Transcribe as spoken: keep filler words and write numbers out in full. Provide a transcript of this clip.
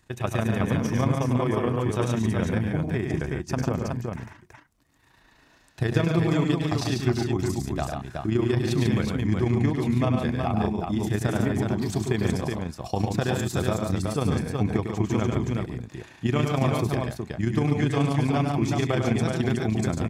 자세한 내용은 중앙선거 여론조사심의위원회 홈페이지를 참조하면 됩니다. 대장동 의혹이 다시 불고 있습니다. 의혹의 핵심인물 유동규, 김만배, 남욱 이 세 사람이 모두 구속되면서 검찰의 수사가 윗선을 본격 조준하고 있는데요. 이런 상황 속에 유동규 전 경남도시개발공사 기획본부장은